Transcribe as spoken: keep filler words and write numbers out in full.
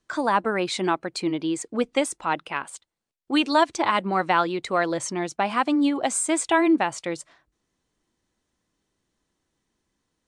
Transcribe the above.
collaboration opportunities with this podcast. We'd love to add more value to our listeners by having you assist our investors